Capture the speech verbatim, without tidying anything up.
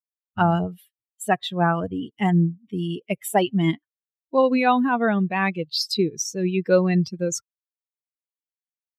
of sexuality and the excitement. Well, we all have our own baggage too. So you go into those